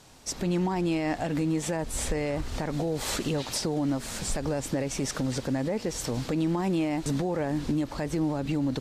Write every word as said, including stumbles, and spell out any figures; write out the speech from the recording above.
С понимания организации торгов и аукционов согласно российскому законодательству, понимание сбора необходимого объема